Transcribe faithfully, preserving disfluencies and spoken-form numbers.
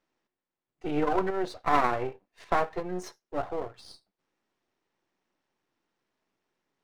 The owner's eye fattens the horse.